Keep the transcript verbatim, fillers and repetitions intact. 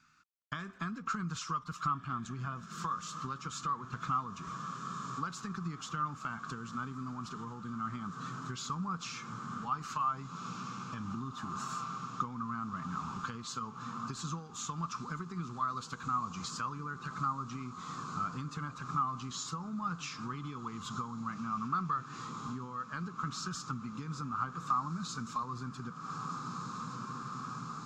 Endocrine disruptive compounds we have first. Let's just start with technology. Let's think of the external factors, not even the ones that we're holding in our hand. There's so much Wi-Fi and Bluetooth going around right now, okay? So this is all so much, everything is wireless technology, cellular technology, uh, internet technology, so much radio waves going right now. And remember, your endocrine system begins in the hypothalamus and follows into the